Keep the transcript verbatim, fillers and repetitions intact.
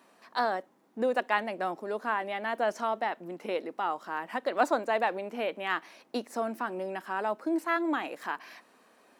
เอ่อดูจากการแต่งตัวของคุณลูกค้าเนี่ยน่าจะชอบแบบวินเทจหรือเปล่าคะถ้าเกิดว่าสนใจแบบวินเทจเนี่ยอีกโซนฝั่งนึงนะคะเราเพิ่งสร้างใหม่ค่ะ